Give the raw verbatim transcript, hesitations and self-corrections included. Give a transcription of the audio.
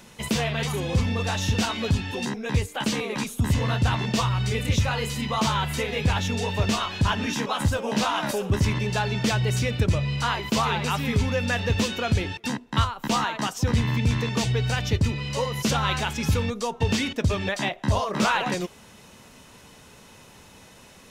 Estrema e solo, non mi cascerammo tutto, non che stasera chi sto suona da pompare. Mezze scale e sti palazzi, e te caci vuoi fermare, a noi ci passa con cazzo. Bomba si tinta all'impianto e sentimi, hai fai, a figure e merda contro me, tu ah fai. Passione infinita in coppe e tracce, tu oh sai, casi sono coppo beat per me è alright.